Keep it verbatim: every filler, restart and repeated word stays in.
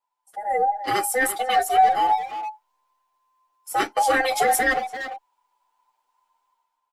Vocês que me ajudam. Só geralmente eu